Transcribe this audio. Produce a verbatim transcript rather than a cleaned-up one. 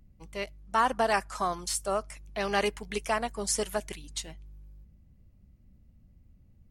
Barbara Comstock è una repubblicana conservatrice.